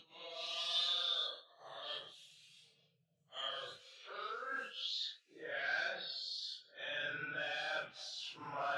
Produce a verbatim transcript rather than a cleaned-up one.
Yes, and that's my